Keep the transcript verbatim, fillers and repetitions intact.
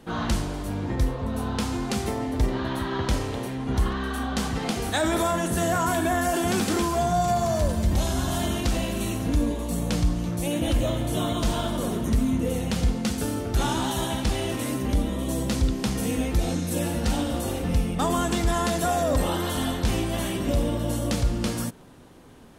Everybody say I made it through. I made it through, and I don't know how to do it. I made it through, and I can't tell how I made it. But one thing I know, one thing I know,